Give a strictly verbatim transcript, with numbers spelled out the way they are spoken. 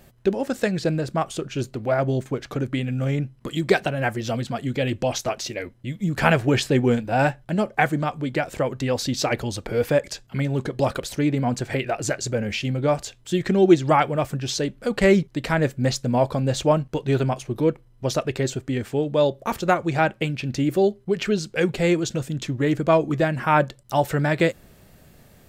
There were other things in this map, such as the werewolf, which could have been annoying, but you get that in every zombies map. You get a boss that's, you know, you, you kind of wish they weren't there. And not every map we get throughout D L C cycles are perfect. I mean, look at Black Ops three, the amount of hate that Zetsubou no Shima got. So you can always write one off and just say, okay, they kind of missed the mark on this one, but the other maps were good. Was that the case with B O four? Well, after that we had Ancient Evil, which was okay, it was nothing to rave about. We then had Alpha Omega.